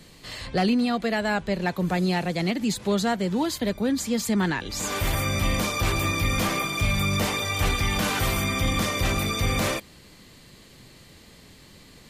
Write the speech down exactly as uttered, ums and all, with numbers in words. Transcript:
La línia operada per la companyia Ryanair disposa de dues freqüències setmanals.